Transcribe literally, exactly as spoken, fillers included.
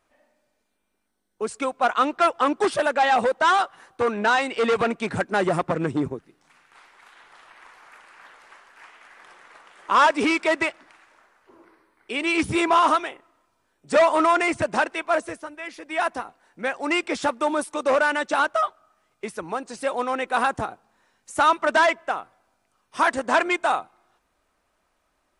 उसके ऊपर अंक अंकुश लगाया होता तो नाइन इलेवन की घटना यहां पर नहीं होती। आज ही के दिन इन्हीं इसी माह में जो उन्होंने इस धरती पर से संदेश दिया था, मैं उन्हीं के शब्दों में इसको दोहराना चाहता हूं। इस मंच से उन्होंने कहा था, सांप्रदायिकता, हठ धर्मिता